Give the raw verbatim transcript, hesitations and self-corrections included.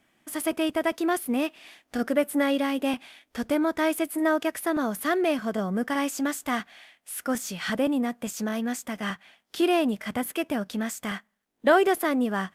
させていただきますね。特別な依頼で、とても大切なお客様をさんめいほどお迎えしました。少し派手になってしまいましたが、きれいに片付けておきました。ロイドさんには、